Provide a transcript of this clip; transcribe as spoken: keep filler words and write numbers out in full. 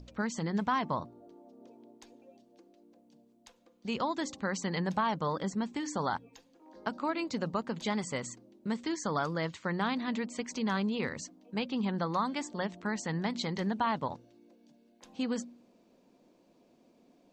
person in the Bible. The oldest person in the Bible is Methuselah. According to the book of Genesis, Methuselah lived for nine hundred sixty-nine years, making him the longest-lived person mentioned in the Bible. He was